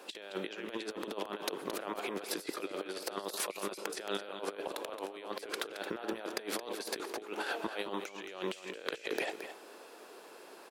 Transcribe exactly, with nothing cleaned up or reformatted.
gdzie jeżeli będzie zabudowane, to w ramach inwestycji kolejowej zostaną stworzone specjalne rowy odparowujące, które nadmiar tej wody z tych pól mają przyjąć siebie.